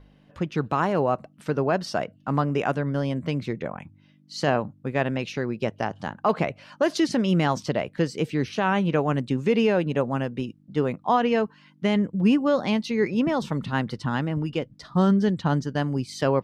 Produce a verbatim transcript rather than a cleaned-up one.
put your bio up for the website among the other million things you're doing. So we got to make sure we get that done. Okay, let's do some emails today, because if you're shy and you don't want to do video and you don't want to be doing audio, then we will answer your emails from time to time, and we get tons and tons of them. We so